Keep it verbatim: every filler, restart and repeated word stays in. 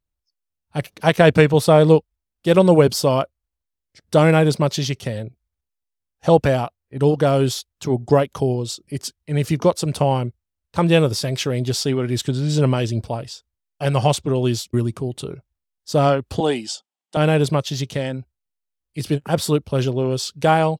Okay, people, so look, get on the website, donate as much as you can, help out. It all goes to a great cause. It's and if you've got some time, come down to the sanctuary and just see what it is, because it is an amazing place. And the hospital is really cool too. So please, donate as much as you can. It's been an absolute pleasure, Lewis. Gail,